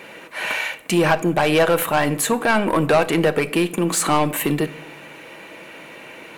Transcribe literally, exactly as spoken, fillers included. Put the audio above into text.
Die hatten barrierefreien Zugang und dort in der Begegnungsraum findet